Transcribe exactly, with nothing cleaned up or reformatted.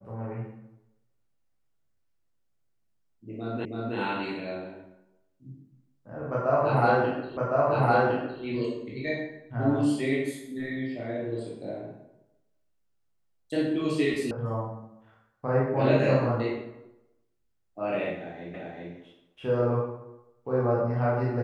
Romawi. दिमाग में दिमाग में आ नहीं रहा है। यार बताओ हार्ड, आजाद बताओ आजाद हार्ड। नहीं हो सकती, ठीक है। टू हाँ। स्टेट्स में शायद हो सकता है। चल टू स्टेट्स। रॉन्ग। फाइव गलत पॉइंट्स है अपन। देख। अरे भाई भाई। चलो कोई बात नहीं, हार जीत